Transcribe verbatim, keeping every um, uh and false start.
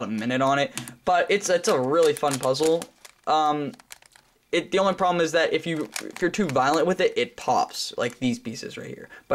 a minute on it, but it's it's a really fun puzzle. Um, it the only problem is that if you if you're too violent with it, it pops like these pieces right here. But